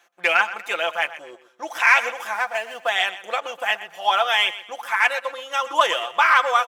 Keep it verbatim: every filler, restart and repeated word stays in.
เดี๋ยวนะมันเกี่ยวอะไรกับแฟนกูลูกค้าคือลูกค้าแฟนคือแฟนกูรับมือแฟนกูพอแล้วไงลูกค้าเนี่ยต้องมีเงาด้วยเหรอบ้าปะวะ